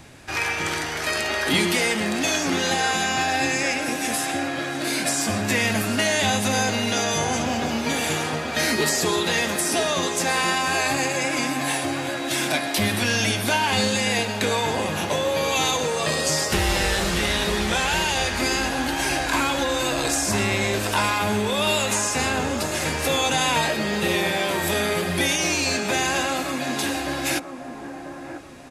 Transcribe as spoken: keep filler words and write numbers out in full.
You gave me new life, something I've never known. We're sold and it's so tight, I can't believe I let go. Oh, I was standing my ground, I was safe, I was sound. Thought I'd never be bound.